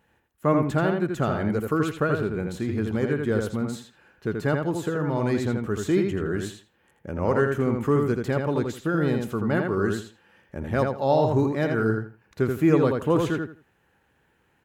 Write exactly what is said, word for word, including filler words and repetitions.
From time to time, the First Presidency has made adjustments to temple ceremonies and procedures in order to improve the temple experience for members and help all who enter to feel a closer